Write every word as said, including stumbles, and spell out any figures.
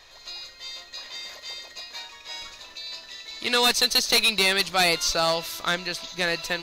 You know what, since it's taking damage by itself, I'm just gonna attempt